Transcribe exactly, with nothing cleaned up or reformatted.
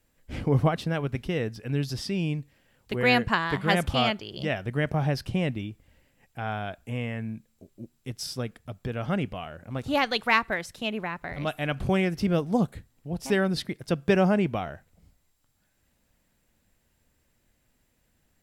we're watching that with the kids, and there's a scene the where grandpa the grandpa has candy. Yeah, the grandpa has candy, uh, and it's like a bit of honey bar. I'm like, he had like wrappers, candy wrappers. I'm like, and I'm pointing at the T V. Like, look, what's yeah. there on the screen? It's a bit of honey bar.